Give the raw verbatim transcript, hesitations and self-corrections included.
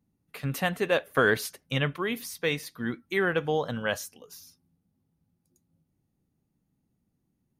Contented at first, in a brief space grew irritable and restless.